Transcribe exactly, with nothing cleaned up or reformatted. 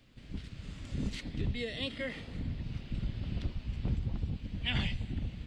Could be an anchor. All right,